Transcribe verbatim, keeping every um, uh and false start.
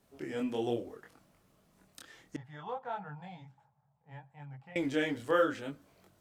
in the Lord. If you look underneath in, in the King James Version,